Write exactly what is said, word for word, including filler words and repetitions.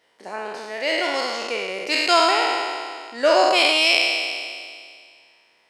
प्रधानमंत्री नरेंद्र मोदी जी के नेतृत्व में लोगों के लिए